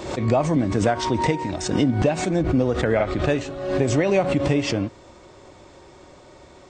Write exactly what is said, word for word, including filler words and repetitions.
The government is actually taking us, an indefinite military occupation. The Israeli occupation